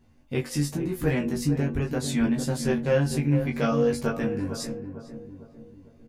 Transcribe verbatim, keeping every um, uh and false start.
Existen diferentes interpretaciones acerca del significado de esta tendencia.